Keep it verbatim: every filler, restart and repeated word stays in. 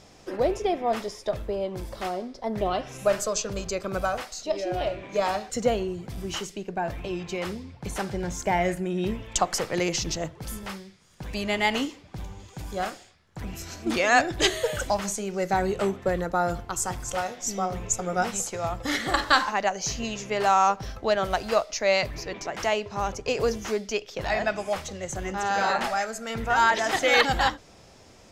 When did everyone just stop being kind and nice? When social media come about. Do you actually yeah. know? Yeah. Today we should speak about aging. It's something that scares me. Toxic relationships. Mm. Been in any? Yeah. Yeah. Obviously we're very open about our sex lives, mm. well, some of us. You two are. I had out this huge villa, went on like yacht trips, went to like day party. It was ridiculous. I remember watching this on Instagram. Uh, Where was my invite? Ah, that's it.